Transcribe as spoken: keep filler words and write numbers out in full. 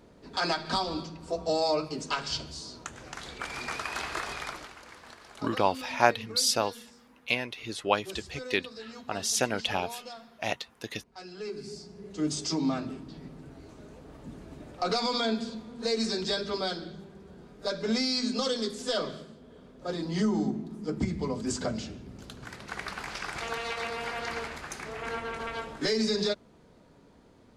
and account for all its actions. Rudolph had himself and his wife depicted on a cenotaph at the cathedral. And lives to its true mandate. A government, ladies and gentlemen, that believes not in itself, but in you, the people of this country. Ladies and gentlemen,